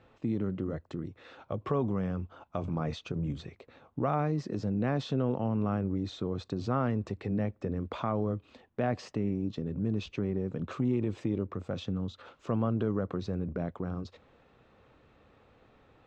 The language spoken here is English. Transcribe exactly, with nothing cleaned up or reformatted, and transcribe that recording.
Theater Directory, a program of Maestra Music. RISE is a national online resource designed to connect and empower backstage and administrative and creative theater professionals from underrepresented backgrounds.